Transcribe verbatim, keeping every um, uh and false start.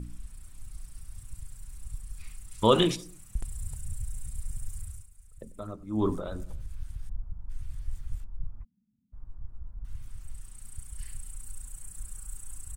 خالص. بقى بيور بقى انت.